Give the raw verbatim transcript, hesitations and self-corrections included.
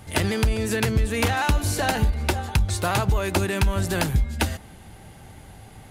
Enemies, enemies, we outside. Starboy, go them us them.